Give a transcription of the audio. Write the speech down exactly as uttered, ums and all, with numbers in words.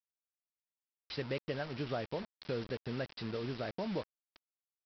İşte beklenen ucuz iPhone, sözde tırnak içinde ucuz iPhone bu.